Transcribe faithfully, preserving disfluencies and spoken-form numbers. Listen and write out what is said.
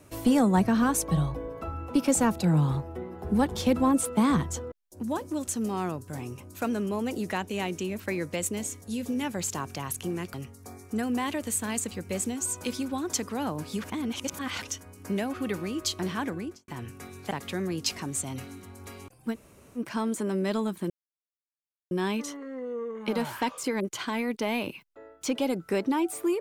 feel like a hospital. Because after all, what kid wants that? What will tomorrow bring? From the moment you got the idea for your business, you've never stopped asking Meccan. No matter the size of your business, if you want to grow, you can act. Know who to reach and how to reach them. Spectrum Reach comes in. When it comes in the middle of the night, it affects your entire day. To get a good night's sleep,